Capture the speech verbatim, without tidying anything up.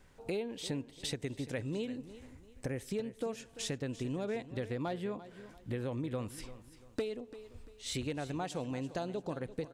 en setenta y tres mil trescientos setenta y nueve desde mayo de dos mil once, pero siguen además aumentando con respecto